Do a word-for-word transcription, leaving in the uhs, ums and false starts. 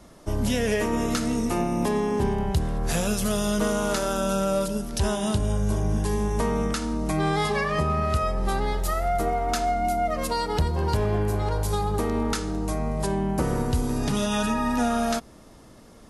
Yeah, has run out of time. Running out.